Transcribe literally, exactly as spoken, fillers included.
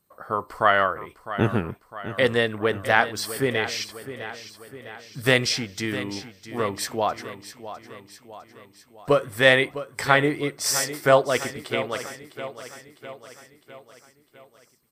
her priority. Her priority. Mm-hmm. And then when and that then was when finished, that finished, then she'd do then she do Rogue Squadron. Rogue Squadron. But then it but kind of it felt like it became like